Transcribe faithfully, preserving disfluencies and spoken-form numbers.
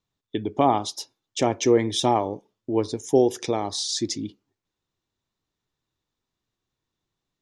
In the past, Chachoengsao was a fourth-class city.